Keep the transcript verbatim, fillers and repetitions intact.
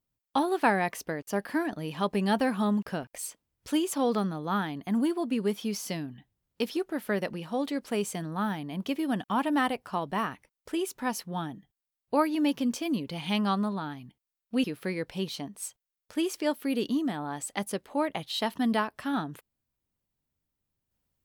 All of our experts are currently helping other home cooks. Please hold on the line and we will be with you soon. If you prefer that we hold your place in line and give you an automatic call back, please press one. Or you may continue to hang on the line. We thank you for your patience. Please feel free to email us at support at chefman dot com.